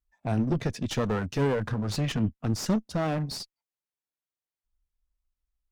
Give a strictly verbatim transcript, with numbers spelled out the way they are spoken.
and look at each other and carry a conversation. And sometimes